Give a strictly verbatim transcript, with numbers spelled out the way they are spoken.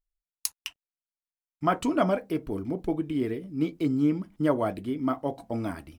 Matunda mar apple mopog diere ni e nyim nyawadgi ma ok ong'adi.